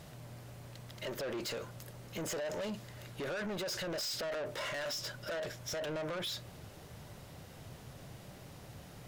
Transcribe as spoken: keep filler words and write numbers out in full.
and thirty-two. Incidentally, you heard me just kind of stutter past that set of numbers?